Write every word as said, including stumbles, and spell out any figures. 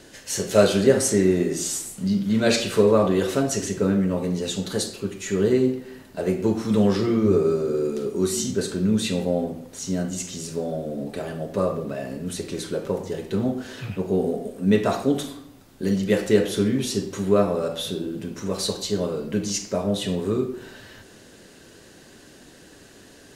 Enfin, je veux dire, c'est l'image qu'il faut avoir de Irfan, c'est que c'est quand même une organisation très structurée, avec beaucoup d'enjeux euh, aussi, parce que nous, si on vend, si un disque qui se vend carrément pas, bon ben nous c'est clé sous la porte directement. Donc on, mais par contre, la liberté absolue, c'est de pouvoir, de pouvoir sortir deux disques par an si on veut.